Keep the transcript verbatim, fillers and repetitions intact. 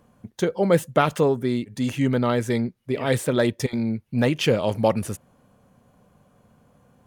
to almost battle the dehumanizing, the yeah. isolating nature of modern society.